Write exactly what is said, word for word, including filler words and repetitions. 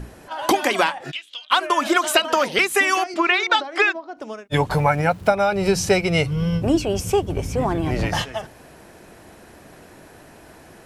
今回は安藤裕樹さんと平成をプレイバック。よく間に合ったな、にじゅっせいきに。にじゅういっせいきですよ、間に合った。